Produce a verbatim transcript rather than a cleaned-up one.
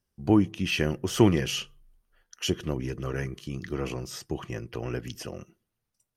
Bójki się usuniesz! — krzyknął jednoręki, grożąc spuchniętą lewicą.